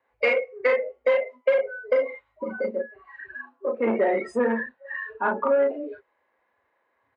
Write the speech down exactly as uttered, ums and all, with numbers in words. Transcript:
Okay, guys, uh, I'm going.